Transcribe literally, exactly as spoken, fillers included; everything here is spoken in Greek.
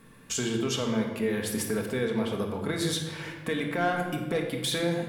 συζητούσαμε και στις τελευταίες μας ανταποκρίσεις, τελικά υπέκυψε